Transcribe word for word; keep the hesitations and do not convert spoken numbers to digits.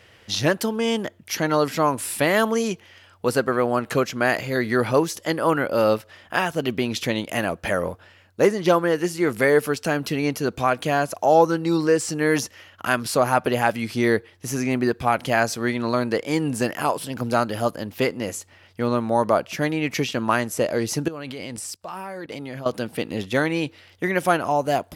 Gentlemen, Train to Live Strong family, what's up everyone? Coach Matt here, your host and owner of Athletic Beings Training and Apparel. Ladies and gentlemen, if this is your very first time tuning into the podcast, all the new listeners, I'm so happy to have you here. This is going to be the podcast where you're going to learn the ins and outs when it comes down to health and fitness. You'll learn more about training, nutrition, and mindset, or you simply want to get inspired in your health and fitness journey. You're going to find all that